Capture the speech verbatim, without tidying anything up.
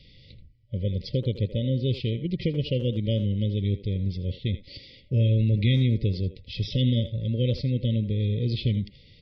אבל הצחוק הקטן הזה, שבדיוק שבוע שעבר דיברנו מה זה להיות מזרחי, או ההומוגניות הזאת, ששמה, אמרו לשים אותנו באיזה שהם